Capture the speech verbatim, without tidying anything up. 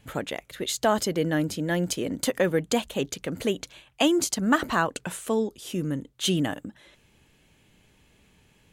project, which started in nineteen ninety and took over a decade to complete, aimed to map out a full human genome.